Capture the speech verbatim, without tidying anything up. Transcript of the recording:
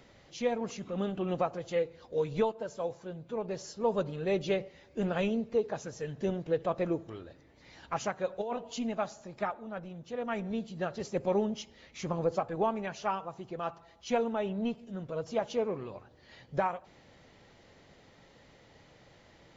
cerul și pământul nu va trece o iotă sau o frântură de slovă din lege înainte ca să se întâmple toate lucrurile. Așa că oricine va strica una din cele mai mici din aceste porunci și va învăța pe oameni așa, va fi chemat cel mai mic în împărăția cerurilor. Dar